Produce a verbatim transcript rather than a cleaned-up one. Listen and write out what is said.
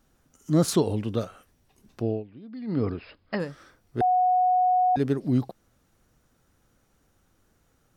nasıl oldu da boğulduğu bilmiyoruz. Evet. Ve bir uyku